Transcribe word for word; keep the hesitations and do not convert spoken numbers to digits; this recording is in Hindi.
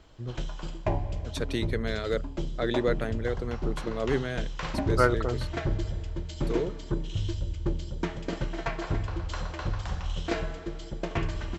अच्छा ठीक है, मैं अगर अगली बार टाइम मिलेगा तो मैं पूछ लूँगा, अभी मैं स्पेशली कुछ तो